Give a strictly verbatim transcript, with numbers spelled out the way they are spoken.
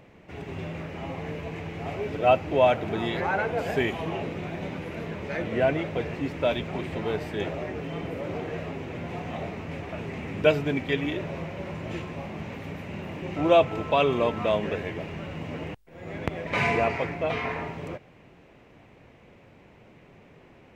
रात को आठ बजे से यानी पच्चीस तारीख को सुबह से दस दिन के लिए पूरा भोपाल लॉकडाउन रहेगा। व्यापकता